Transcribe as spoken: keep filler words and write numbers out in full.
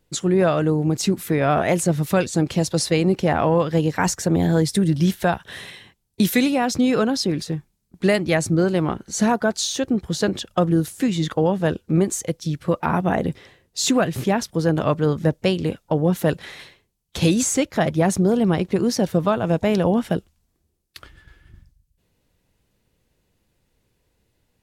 kontrollører og lokomotivfører, altså for folk som Kasper Svanekjær og Rikke Rask, som jeg havde i studiet lige før. Ifølge jeres nye undersøgelse blandt jeres medlemmer, så har godt sytten procent oplevet fysisk overfald, mens at de er på arbejde. syvoghalvfjerds procent har oplevet verbale overfald. Kan I sikre, at jeres medlemmer ikke bliver udsat for vold og verbale overfald?